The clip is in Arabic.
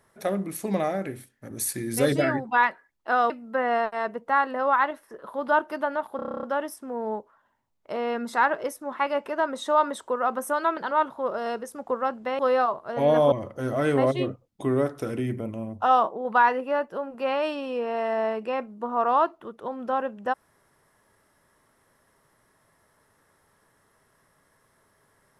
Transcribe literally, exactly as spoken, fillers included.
بتعمل بالفول، ما انا عارف، بس ازاي ماشي. بقى؟ وبعد اه ب- بتاع اللي هو عارف خضار كده، نوع خضار اسمه آه، مش عارف اسمه حاجة كده، مش هو مش كرات، بس هو نوع من انواع الخ... آه، اسمه كرات باي خيار الخ... اه ايوه ماشي. ايوه، كرات تقريبا اه. اه وبعد كده تقوم جاي آه، جايب بهارات، وتقوم ضارب ده